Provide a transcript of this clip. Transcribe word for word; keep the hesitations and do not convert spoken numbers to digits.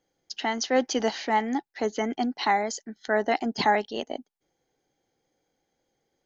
He was transferred to the Fresnes prison in Paris and further interrogated.